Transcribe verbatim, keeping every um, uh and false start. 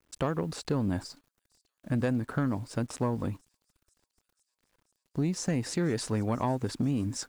Startled stillness, and then the colonel said slowly, "Please say seriously what all this means."